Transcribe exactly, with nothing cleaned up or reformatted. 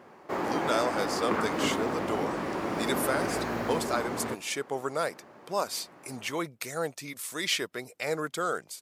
Blue Nile has some things shipped the door. Need it fast? Most items can ship overnight. Plus, enjoy guaranteed free shipping and returns.